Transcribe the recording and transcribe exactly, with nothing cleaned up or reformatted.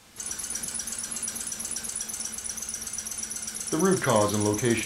The root cause and location